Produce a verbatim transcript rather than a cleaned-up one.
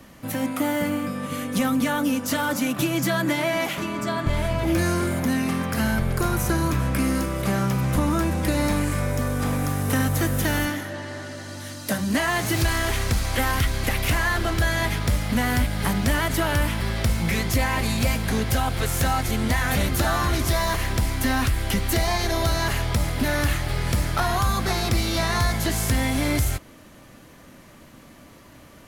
영영이 젖이기 전에 눈을 감고서 그려볼게. 따뜻해. 떠나지 마라. 딱 한 번만 날 안아줘. 그 자리에 굳어부서진 나를 돌리자. 다 그대로 와 나. Oh baby I just say